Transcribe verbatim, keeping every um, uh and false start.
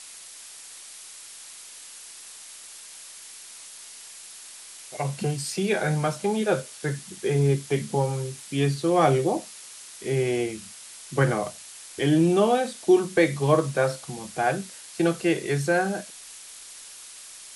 Ok, sí, además que mira, te, eh, te confieso algo. eh, bueno, él no es culpe gordas como tal, sino que esa